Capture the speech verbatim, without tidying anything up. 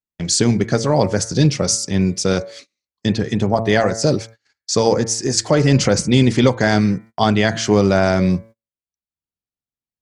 soon, because they're all vested interests into into into what they are itself. So it's it's quite interesting. Even if you look um on the actual um